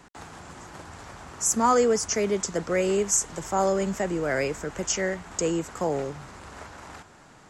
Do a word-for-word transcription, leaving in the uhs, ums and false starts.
Smalley was traded to the Braves the following February for pitcher Dave Cole.